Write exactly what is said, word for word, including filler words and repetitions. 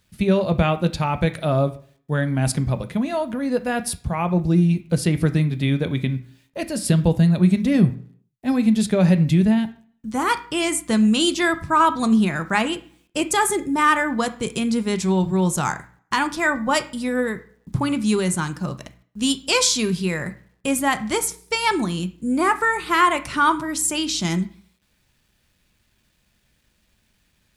feel about the topic of wearing a mask in public? Can we all agree that that's probably a safer thing to do, that we can, it's a simple thing that we can do, and we can just go ahead and do that? That is the major problem here, right? It doesn't matter what the individual rules are. I don't care what your point of view is on COVID. The issue here is that this family never had a conversation